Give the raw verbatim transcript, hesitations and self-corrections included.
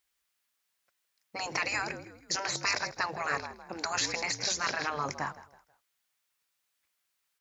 L'interior és un espai rectangular, amb dues finestres darrere l'altar.